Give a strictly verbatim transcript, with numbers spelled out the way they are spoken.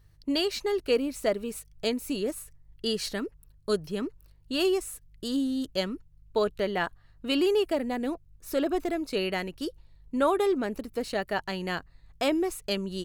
national career service NCS, ఇ Shram, Udyam, ASEEM పోర్టళ్ల విలీనీకరణను సులభతరం చేయడానికి nodal మంత్రిత్వ శాఖ అయిన ఎంఎస్ఎంఇ